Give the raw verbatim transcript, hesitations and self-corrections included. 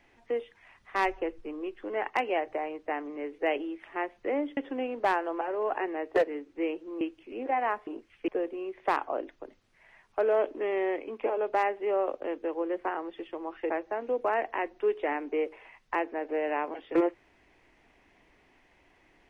هر کسی میتونه اگر در این زمینه ضعیف هستش بتونه این برنامه رو از نظر ذهنی، فکری و رفتاری فعال کنه. حالا اینکه حالا بعضیا به قول فرمایش شما خیلی هستن رو باید از دو جنبه از نظر روانشناسی